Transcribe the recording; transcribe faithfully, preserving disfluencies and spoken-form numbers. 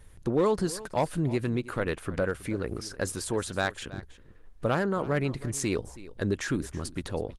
The world has often given me credit for better feelings as the source of action, but I am not writing to conceal, and the truth must be told.